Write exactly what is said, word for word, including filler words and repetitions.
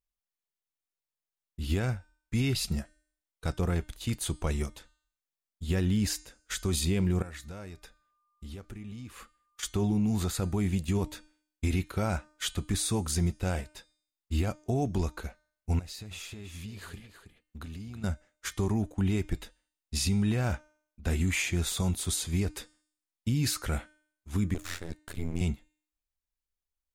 Я — песня, которая птицу поет. Я лист, что землю рождает. Я прилив, что луну за собой ведет, и река, что песок заметает. Я облако, уносящее вихрь, глина, что руку лепит, земля, дающая солнцу свет, искра, выбившая кремень.